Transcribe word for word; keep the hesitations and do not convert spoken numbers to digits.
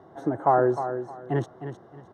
in the cars, and it's, and it's